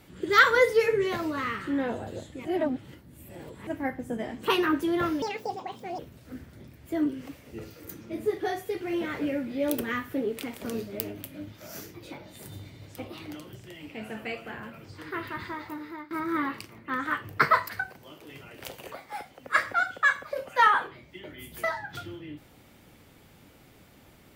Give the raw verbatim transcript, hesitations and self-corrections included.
That was your real laugh. No, it wasn't. Yeah. Do it on. What's the purpose of this? Okay, now do it on me. So, it's supposed to bring out your real laugh when you press on their chest. Okay. Okay, so fake laugh. Ha ha ha ha ha ha ha ha. Stop. Stop.